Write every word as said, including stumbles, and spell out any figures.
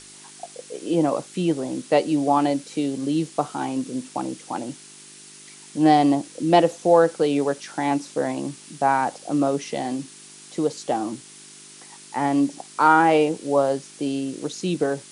you know, a feeling that you wanted to leave behind in twenty twenty. And then metaphorically, you were transferring that emotion to a stone. And I was the receiver